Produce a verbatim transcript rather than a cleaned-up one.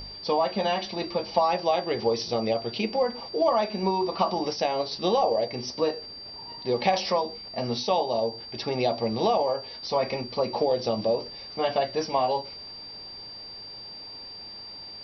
So I can actually put five library voices on the upper keyboard, or I can move a couple of the sounds to the lower. I can split the orchestral and the solo between the upper and the lower, so I can play chords on both. As a matter of fact, this model